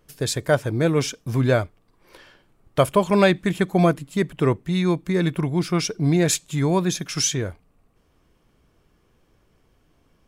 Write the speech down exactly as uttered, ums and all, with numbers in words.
σε κάθε μέλος δουλειά. Ταυτόχρονα υπήρχε κομματική επιτροπή η οποία λειτουργούσε ως μια σκιώδης εξουσία.